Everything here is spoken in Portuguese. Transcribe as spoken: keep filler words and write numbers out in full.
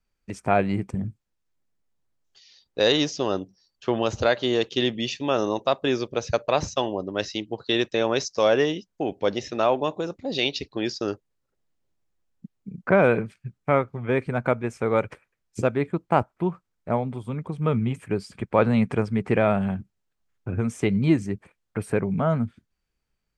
Está ali, tá? É isso, mano. Tipo, mostrar que aquele bicho, mano, não tá preso pra ser atração, mano, mas sim porque ele tem uma história e, pô, pode ensinar alguma coisa pra gente com isso, né? Cara, pra ver aqui na cabeça agora. Sabia que o tatu é um dos únicos mamíferos que podem transmitir a hanseníase para o ser humano?